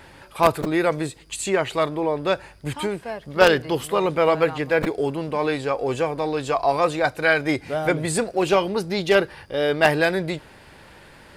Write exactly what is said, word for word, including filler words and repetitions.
Xatırlayıram, biz kiçik yaşlarında olanda bütün bəli, dostlarla bərabər gedərdik, odun dalıca, ocaq dalıca, ağac gətirərdik və bizim ocağımız digər e, məhəllənin digər